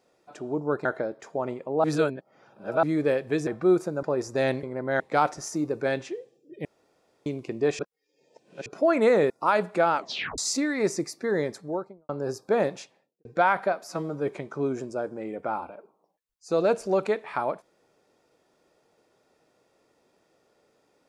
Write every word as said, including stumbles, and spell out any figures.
to Woodworking America twenty eleven. A view that visited a booth in the place then in America got to see the bench in condition. The point is, I've got serious experience working on this bench to back up some of the conclusions I've made about it. So let's look at how it